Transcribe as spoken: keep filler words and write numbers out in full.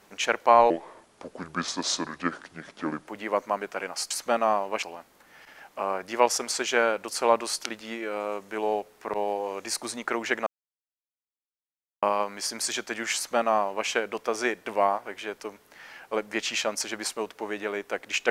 čerpal. Pokud byste se do těch knih chtěli podívat, mám je tady na jsme na vašele. Díval jsem se, že docela dost lidí bylo pro diskuzní kroužek. Na... Myslím si, že teď už jsme na vaše dotazy dva, takže je to větší šance, že bychom odpověděli. Tak když tak